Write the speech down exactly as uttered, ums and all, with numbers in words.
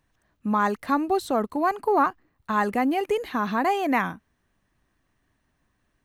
ᱢᱟᱞᱠᱷᱟᱢᱵᱽ ᱥᱚᱲᱠᱚᱣᱟᱱ ᱠᱚᱣᱟᱜ ᱟᱞᱜᱟ ᱧᱮᱞᱛᱮᱧ ᱦᱟᱦᱟᱲᱟ ᱮᱱᱟ ᱾